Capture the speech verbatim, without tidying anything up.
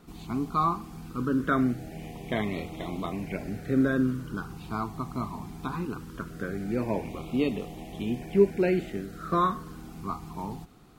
sẵn có ở bên trong càng ngày càng bận rộn thêm lên, làm sao có cơ hội tái lập trật tự giữa hồn và vía được, chỉ chuốc lấy sự khó và khổ